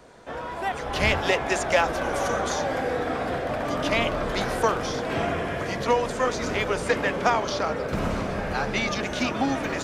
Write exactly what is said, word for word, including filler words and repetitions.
You can't let this guy throw first. He can't be first. When he throws first, he's able to set that power shot up. I need you to keep moving this.